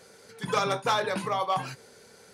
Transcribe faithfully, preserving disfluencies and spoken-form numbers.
Ti do la taglia, prova.